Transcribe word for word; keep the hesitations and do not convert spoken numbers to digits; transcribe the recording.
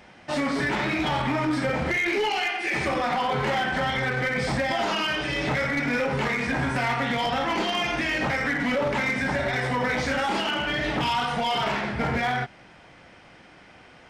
So simply are glued to the beat. So my holograph dragging the bass down. Every little phrase is designed for y'all that reminded. Every little phrase is an exploration of odds wide. The back.